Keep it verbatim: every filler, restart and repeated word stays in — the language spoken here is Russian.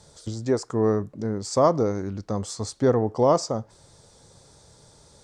с детского сада или там со, с первого класса